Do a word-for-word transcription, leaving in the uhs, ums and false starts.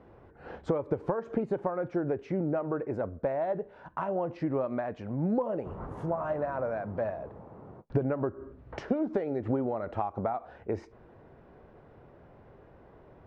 So if the first piece of furniture that you numbered is a bed, I want you to imagine money flying out of that bed. The number two thing that we want to talk about is